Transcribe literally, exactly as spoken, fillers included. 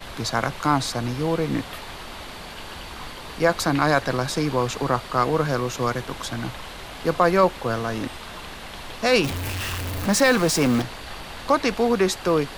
Pisarat kanssani juuri nyt. Jaksan ajatella siivousurakkaa urheilusuorituksena, jopa joukkuelajin. Hei, me selvisimme. Koti puhdistui